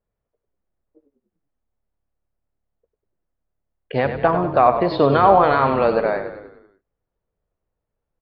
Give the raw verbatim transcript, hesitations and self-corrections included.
Cape Town काफी सुना हुआ नाम लग रहा है।